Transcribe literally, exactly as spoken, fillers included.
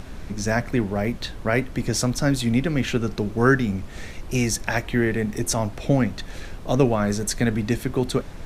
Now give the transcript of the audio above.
exactly right, right? Because sometimes you need to make sure that the wording is accurate and it's on point. Otherwise, it's going to be difficult to